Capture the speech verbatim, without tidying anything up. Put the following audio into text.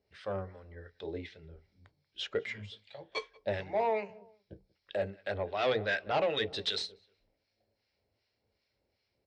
firm on your belief in the scriptures. And, Come on. and, and allowing that not only to just